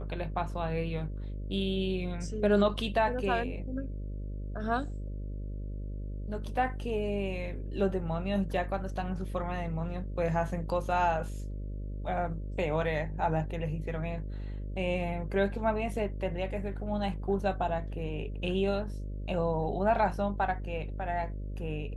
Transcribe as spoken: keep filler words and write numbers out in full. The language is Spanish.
lo que les pasó a ellos. Y, pero Sí, no quita pero ¿sabes? que, Ajá, no quita que los demonios, ya cuando están en su forma de demonios, pues hacen cosas ah, peores a las que les hicieron ellos. Eh, creo que más bien se tendría que ser como una excusa para que ellos, eh, o una razón para que, para que